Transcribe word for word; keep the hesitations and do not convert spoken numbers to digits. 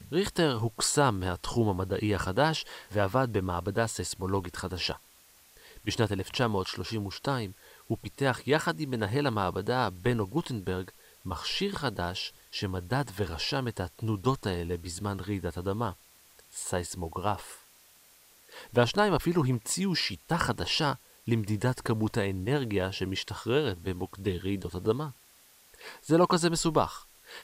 ריכטר הוקסם מהתחום המדעי החדש ועבד במעבדה סייסמולוגית חדשה. בשנת אלף תשע מאות שלושים ושתיים הוא פיתח יחד עם מנהל המעבדה בנו גוטנברג מכשיר חדש שמדד ורשם את התנודות האלה בזמן רעידת אדמה, סייסמוגרף. והשניים אפילו המציאו שיטה חדשה למדידת כמות האנרגיה שמשתחררת במוקדי רעידות אדמה. זה לא כזה מסובך.